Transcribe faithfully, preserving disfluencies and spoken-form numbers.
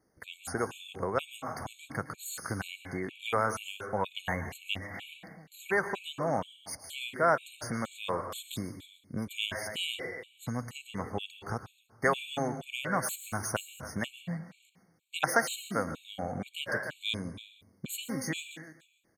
することがとにかく少ないという言わざるを得ないですね。それほどの地球が私の地に対して、その地球の方かって思うくらいの少なさですね。朝日新聞を見たときに、にせんじゅう